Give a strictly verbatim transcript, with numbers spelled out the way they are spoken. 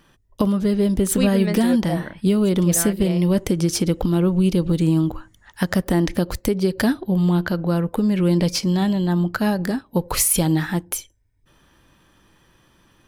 omubebembezi ba Uganda Yoweri Museveni wategekere kumara obwire buringwa akatandika kutegeka omwaka gwa rukumi rwenda kinana na mukaaga okusyana hati